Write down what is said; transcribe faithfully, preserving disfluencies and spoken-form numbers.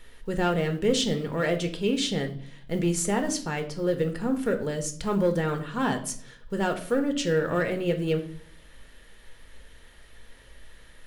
without ambition or education, and be satisfied to live in comfortless, tumble-down huts without furniture or any of the